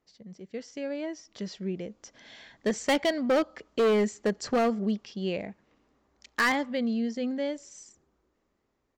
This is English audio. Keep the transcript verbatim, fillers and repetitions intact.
If you're serious, just read it. The second book is The twelve Week Year. I have been using this